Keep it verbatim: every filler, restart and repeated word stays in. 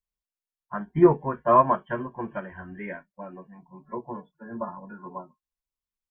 Antíoco estaba marchando contra Alejandría cuando se encontró con los tres embajadores romanos.